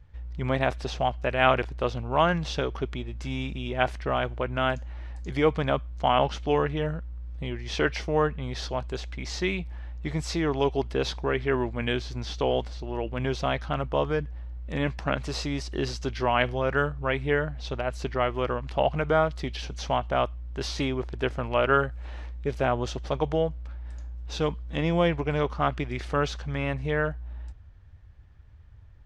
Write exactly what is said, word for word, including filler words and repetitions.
You might have to swap that out if it doesn't run, so it could be the D, E, F drive, whatnot. If you open up File Explorer here, and you search for it, and you select this P C, you can see your local disk right here where Windows is installed. There's a little Windows icon above it, and in parentheses is the drive letter right here. So that's the drive letter I'm talking about. So you just would swap out the C with a different letter if that was applicable. So anyway, we're going to go copy the first command here,